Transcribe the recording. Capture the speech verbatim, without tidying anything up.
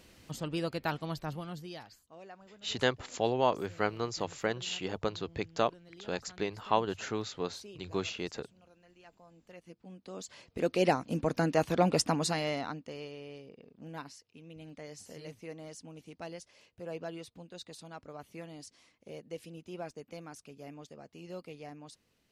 She then followed up with remnants of French she happened to have picked up to explain how the truce was negotiated. Pero que era importante hacerlo, aunque estamos ante unas inminentes elecciones municipales, pero hay varios puntos que son aprobaciones eh, definitivas de temas que ya hemos debatido, que ya hemos...